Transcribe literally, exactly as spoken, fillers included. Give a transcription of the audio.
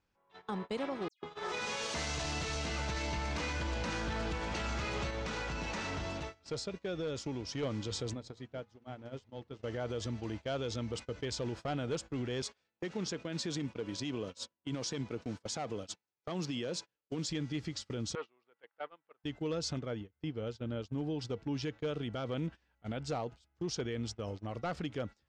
amb Pere Begur. La cerca de solucions a les necessitats humanes, moltes vegades embolicades amb el paper cel·lofana del progrés, té conseqüències imprevisibles i no sempre confessables. Fa uns dies, uns científics francesos detectaven partícules radiactives en els núvols de pluja que arribaven en els Alps procedents del nord d'Àfrica.